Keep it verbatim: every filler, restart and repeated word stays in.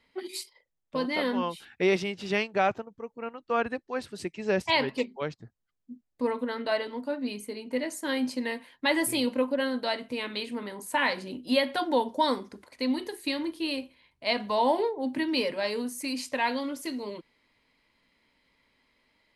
Então tá bom. Podemos. Aí a gente já engata no Procurando Dory depois, se você quiser, se É, tiver porque disposta. Procurando Dory eu nunca vi, seria interessante, né? Mas assim, o Sim. Procurando Dory tem a mesma mensagem e é tão bom quanto, porque tem muito filme que é bom o primeiro, aí o se estragam no segundo.